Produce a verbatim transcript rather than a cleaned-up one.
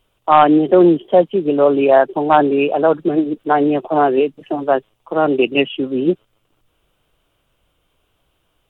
啊，你都你在这个罗里啊，从哪里？阿拉们那年可能的，上个可能的那属于。